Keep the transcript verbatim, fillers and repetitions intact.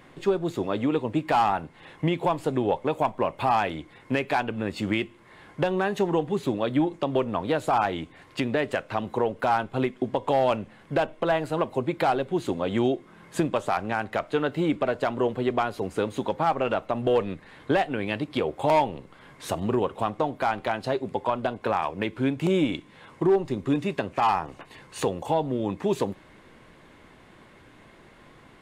ช่วยผู้สูงอายุและคนพิการมีความสะดวกและความปลอดภัยในการดำเนินชีวิตดังนั้นชมรมผู้สูงอายุตำบลหนองยาไซจึงได้จัดทำโครงการผลิตอุปกรณ์ดัดแปลงสำหรับคนพิการและผู้สูงอายุซึ่งประสานงานกับเจ้าหน้าที่ประจำโรงพยาบาลส่งเสริมสุขภาพระดับตำบลและหน่วยงานที่เกี่ยวข้องสำรวจความต้องการการใช้อุปกรณ์ดังกล่าวในพื้นที่รวมถึงพื้นที่ต่างๆส่งข้อมูลผู้สม